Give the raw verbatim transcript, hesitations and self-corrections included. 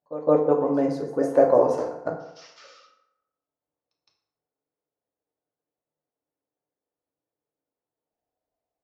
Concordo con me su questa cosa.